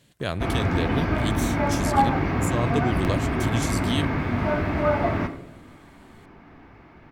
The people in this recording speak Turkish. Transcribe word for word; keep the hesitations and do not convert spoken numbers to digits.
Bir anda kendilerini ilk çizginin uzağında buldular. İkinci çizgiyi